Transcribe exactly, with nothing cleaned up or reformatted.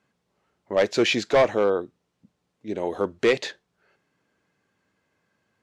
right? So she's got her, you know, her bit,